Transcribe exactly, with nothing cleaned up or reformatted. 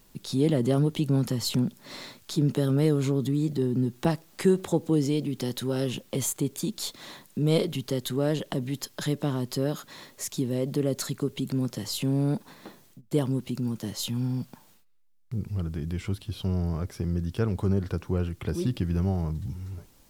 qui est la dermopigmentation, qui me permet aujourd'hui de ne pas que proposer du tatouage esthétique, mais du tatouage à but réparateur, ce qui va être de la trichopigmentation, dermopigmentation. Voilà, des, des choses qui sont axées médicales. On connaît le tatouage classique, oui. Évidemment,